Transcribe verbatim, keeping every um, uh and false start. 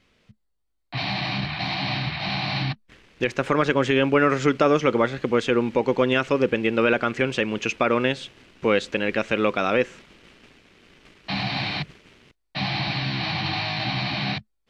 De esta forma se consiguen buenos resultados, lo que pasa es que puede ser un poco coñazo dependiendo de la canción, si hay muchos parones, pues tener que hacerlo cada vez.